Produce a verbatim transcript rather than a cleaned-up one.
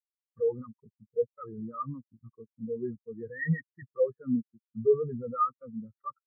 program koji sam predstavio javnosti, kako sam dobio povjerenje. Svi pročelnici su dobili zadatak da svaka